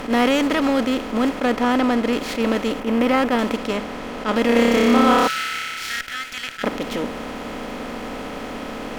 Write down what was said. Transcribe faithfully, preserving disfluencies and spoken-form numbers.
നരേന്ദ്രമോദി, മുൻ പ്രധാനമന്ത്രി ശ്രീമതി ഇന്ദിരാഗാന്ധിക്ക് അവരുടെ ജന്മവാർഷിക ശ്രദ്ധാഞ്ജലി അർപ്പിച്ചു.